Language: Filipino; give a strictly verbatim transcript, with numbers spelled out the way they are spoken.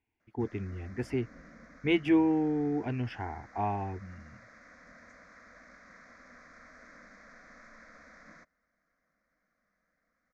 ikutin 'yan kasi medyo ano siya, um